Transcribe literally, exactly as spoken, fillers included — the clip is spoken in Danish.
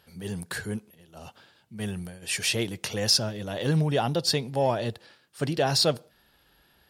mellem køn, eller mellem sociale klasser, eller alle mulige andre ting, hvor at, fordi der er så